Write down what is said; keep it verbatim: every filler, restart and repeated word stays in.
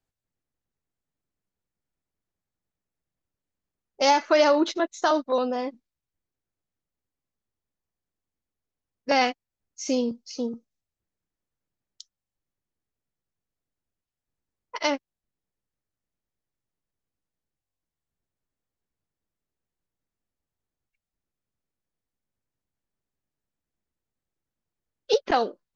É, foi a última que salvou, né? É, sim, sim. É, então.